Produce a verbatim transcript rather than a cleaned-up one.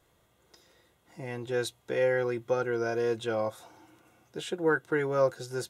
and just barely butter that edge off. This should work pretty well because this